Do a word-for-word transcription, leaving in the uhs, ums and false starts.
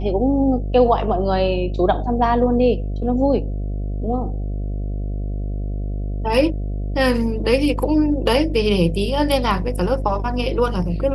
thì cũng kêu gọi mọi người chủ động tham gia luôn đi cho nó vui, đúng không? Đấy. Ừ, đấy thì cũng đấy để để tí liên lạc với cả lớp phó văn nghệ luôn là giải quyết